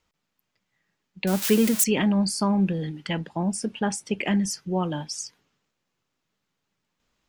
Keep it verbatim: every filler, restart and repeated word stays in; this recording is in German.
Dort bildet sie ein Ensemble mit der Bronzeplastik eines Wallers.